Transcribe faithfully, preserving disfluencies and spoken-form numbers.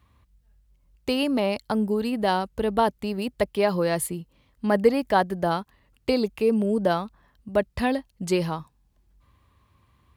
ਤੇ ਮੈਂ ਅੰਗੂਰੀ ਦਾ ਪ੍ਰਭਾਤੀ ਵੀ ਤੱਕਿਆ ਹੋਇਆ ਸੀ, ਮਧਰੇ ਕੱਦ ਦਾ, ਢਿਲਕੇ ਮੂੰਹ ਦਾ, ਬੱਠਲ ਜਿਹਾ.